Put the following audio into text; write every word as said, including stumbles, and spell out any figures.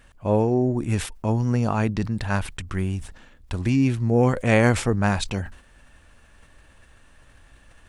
Oh, if only I didn't have to breathe, to leave more air for Master.